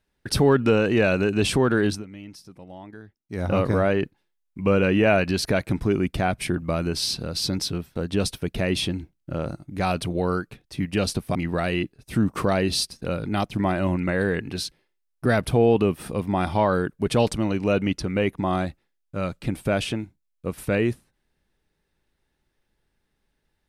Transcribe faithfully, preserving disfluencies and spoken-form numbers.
toward the yeah the, the shorter is the means to the longer. Yeah, okay. uh, right. But uh, yeah, I just got completely captured by this uh, sense of uh, justification, uh, God's work to justify me right through Christ, uh, not through my own merit, and just grabbed hold of, of my heart, which ultimately led me to make my uh, confession of faith.